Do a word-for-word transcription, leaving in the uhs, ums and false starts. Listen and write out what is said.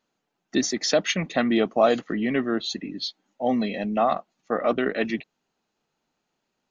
This exception can be applied for universities only and not for other educational institutions.